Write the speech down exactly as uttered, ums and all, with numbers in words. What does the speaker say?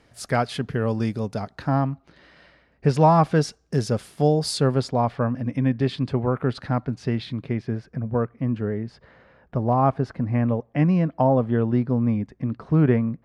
scott shapiro legal dot com. His law office is a full-service law firm, and in addition to workers' compensation cases and work injuries, the law office can handle any and all of your legal needs, including